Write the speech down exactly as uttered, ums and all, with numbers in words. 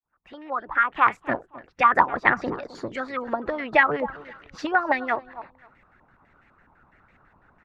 听我的 podcast 的家长，我相信也是，就是我们对于教育希望能有